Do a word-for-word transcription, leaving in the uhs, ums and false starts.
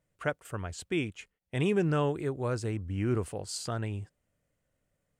prepped for my speech, and even though it was a beautiful, sunny